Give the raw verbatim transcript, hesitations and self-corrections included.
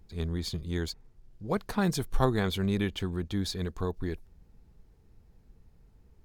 in recent years. What kinds of programs are needed to reduce inappropriate